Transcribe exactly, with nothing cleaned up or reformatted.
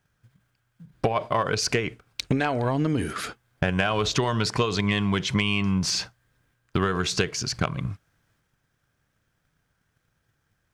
bought our escape. And now we're on the move. And now a storm is closing in, which means the River Styx is coming.